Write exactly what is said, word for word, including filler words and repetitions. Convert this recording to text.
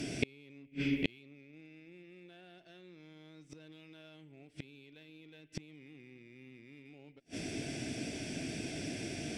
إنا أنزلناه في ليلة مباركة